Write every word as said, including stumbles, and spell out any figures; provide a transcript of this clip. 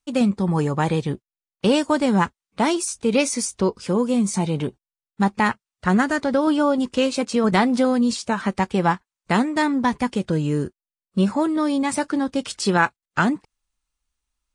イデンとも呼ばれる。英語ではライステレススと表現される。また、棚田と同様に傾斜地を壇上にした畑は段々畑という。日本の稲作の適地はアン